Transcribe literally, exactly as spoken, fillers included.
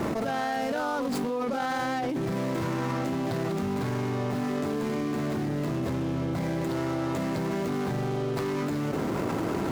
rijdt alles voorbij.